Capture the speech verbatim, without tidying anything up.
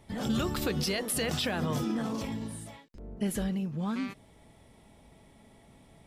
Look for Jet Set Travel. There's only one